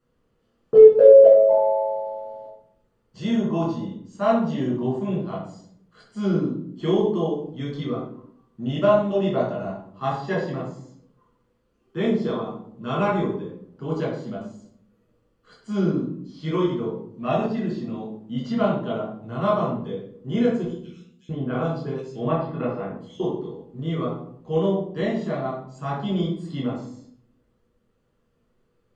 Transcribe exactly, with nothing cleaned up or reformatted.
じゅうごじさんじゅうごふん発普通京都行きはにばん乗り場から発車します。電車はななりょうで到着します。普通白色丸印のいちばんからななばんでに列に並んでお待ちください。京都にはこの電車が先に着きます。